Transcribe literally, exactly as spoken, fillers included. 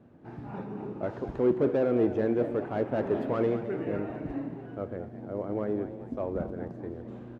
Uh, can, can we put that on the agenda for K I PAC at twenty? Yeah. Okay, I, I want you to solve that the next day.